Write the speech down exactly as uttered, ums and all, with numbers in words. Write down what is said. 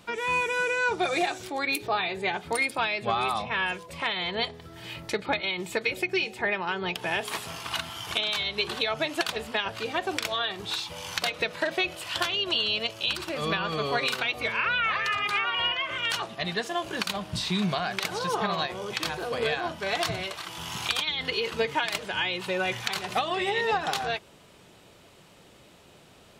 No, no, no, but we have forty flies. Yeah, forty flies. Wow. We each have ten to put in. So basically you turn them on like this. And he opens up his mouth. You have to launch like the perfect timing into his Ooh. mouth before he bites you. Ah! No, no, no. And he doesn't open his mouth too much. No, it's just kind of like halfway. A little yeah. bit. And it, look how his eyes, they like kind of. Oh yeah. Like,